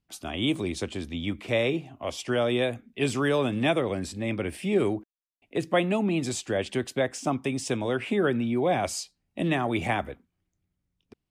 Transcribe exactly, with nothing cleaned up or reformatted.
naively, such as the U K, Australia, Israel, and Netherlands, to name but a few, it's by no means a stretch to expect something similar here in the U S, and now we have it.